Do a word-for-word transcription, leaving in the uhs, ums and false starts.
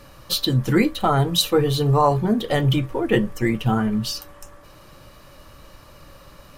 Arrested three times for his involvement and deported three times.